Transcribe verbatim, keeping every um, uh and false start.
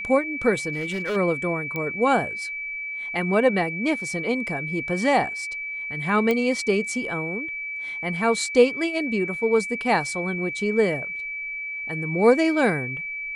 important personage an Earl of Dorincourt was, and what a magnificent income he possessed, and how many estates he owned, and how stately and beautiful was the castle in which he lived. And the more they learned,